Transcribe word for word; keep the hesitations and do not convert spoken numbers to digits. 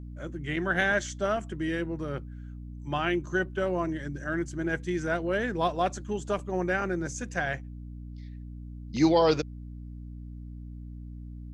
at the Gamer Hash stuff to be able to mine crypto on your and earning some N F Ts that way. Lot, lots of cool stuff going down in the city. You are the